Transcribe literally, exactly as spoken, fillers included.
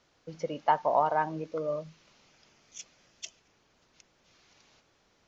cerita ke orang gitu loh.